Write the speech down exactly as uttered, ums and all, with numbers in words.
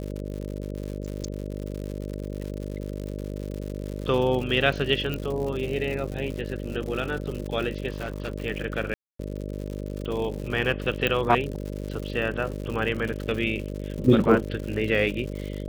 तो मेरा सजेशन तो यही रहेगा भाई, जैसे तुमने बोला ना तुम कॉलेज के साथ साथ थिएटर कर रहे हो, तो मेहनत करते रहो भाई। सबसे ज़्यादा तुम्हारी मेहनत कभी बिल्कुल। बर्बाद नहीं जाएगी।